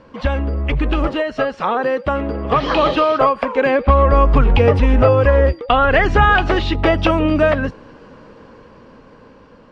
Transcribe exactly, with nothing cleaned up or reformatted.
जंग एक दूजे से सारे तंग, हमको छोड़ो फिक्रे फोड़ो, खुल के जी लो रे, अरे साजिश के चुंगल